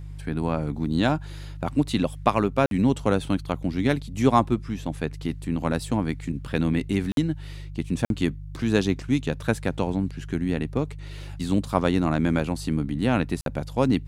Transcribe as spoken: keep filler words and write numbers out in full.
suédois Gunilla. Par contre, il ne leur parle pas d'une autre relation extra-conjugale qui dure un peu plus, en fait, qui est une relation avec une prénommée Evelyn, qui est une femme qui est plus âgée que lui, qui a treize quatorze ans de plus que lui à l'époque. Ils ont travaillé dans la même agence immobilière, elle était sa patronne, et